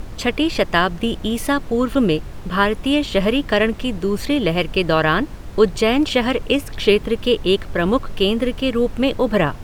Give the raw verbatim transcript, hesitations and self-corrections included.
छठी शताब्दी ईसा पूर्व में भारतीय शहरीकरण की दूसरी लहर के दौरान उज्जैन शहर इस क्षेत्र के एक प्रमुख केंद्र के रूप में उभरा।